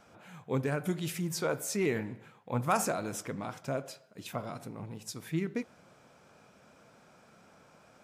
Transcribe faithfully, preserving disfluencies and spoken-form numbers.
Und er hat wirklich viel zu erzählen. Und was er alles gemacht hat, ich verrate noch nicht so viel.